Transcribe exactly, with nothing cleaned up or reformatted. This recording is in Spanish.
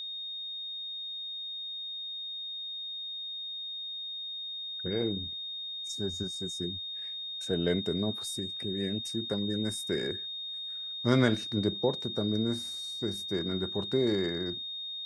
Ok. Sí, sí, sí, sí. Excelente, ¿no? Pues sí, qué bien. Sí, también este. Bueno, en el, el deporte también es, este, en el deporte.